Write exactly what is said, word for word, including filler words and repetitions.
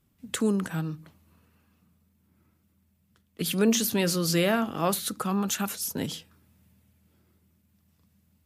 tun kann. Ich wünsche es mir so sehr, rauszukommen und schaffe es nicht.